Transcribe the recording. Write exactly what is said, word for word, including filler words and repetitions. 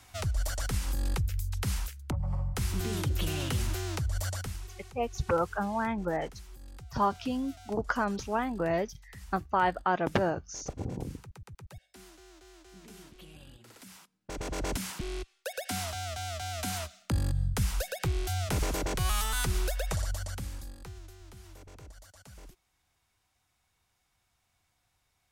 A textbook on language, Talking Wukong's Language, and five other books.